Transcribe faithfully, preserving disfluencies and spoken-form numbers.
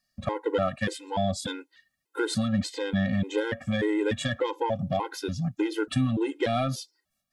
talk about Casey Moss and Chris Livingston and Jack. They they check off all the boxes. Like, these are two elite guys.